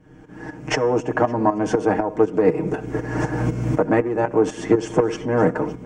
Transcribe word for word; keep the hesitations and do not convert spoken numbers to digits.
chose to come among us as a helpless babe. But maybe that was his first miracle.